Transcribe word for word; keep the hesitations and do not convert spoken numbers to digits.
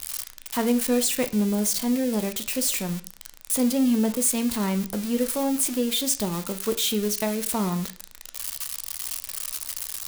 having first written a most tender letter to Tristram, sending him at the same time a beautiful and sagacious dog of which she was very fond.